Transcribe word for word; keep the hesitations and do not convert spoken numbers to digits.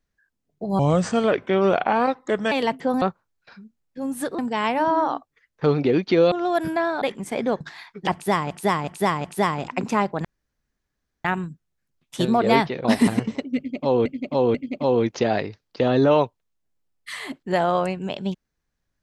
Ủa, Ủa sao lại kêu là ác cái này? này là thương Ơ, thương giữ em gái đó. thương dữ chưa? Luôn đó. Định sẽ được đặt giải giải giải giải anh trai của năm. chín Thương một dữ nha. chưa một hả? Ôi ôi ôi trời trời luôn. Rồi mẹ mình